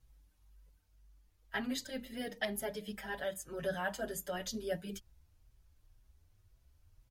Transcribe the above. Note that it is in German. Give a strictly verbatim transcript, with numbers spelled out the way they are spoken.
Angestrebt wird ein Zertifikat als Moderator des Deutschen Diabetes